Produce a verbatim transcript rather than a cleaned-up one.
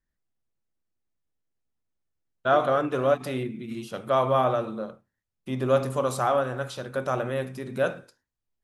لا وكمان دلوقتي بيشجعوا بقى على ال... في دلوقتي فرص عمل هناك، شركات عالمية كتير جت،